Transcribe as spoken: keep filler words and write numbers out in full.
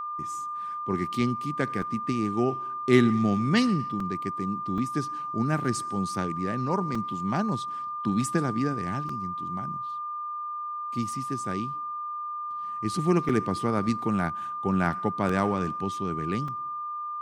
Porque quién quita que a ti te llegó el momentum de que te, tuviste una responsabilidad enorme en tus manos. Tuviste la vida de alguien en tus manos. ¿Qué hiciste ahí? Eso fue lo que le pasó a David con la, con la copa de agua del pozo de Belén.